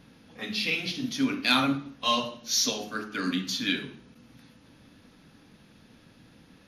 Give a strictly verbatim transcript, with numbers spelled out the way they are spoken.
and changed into an atom of sulfur thirty-two.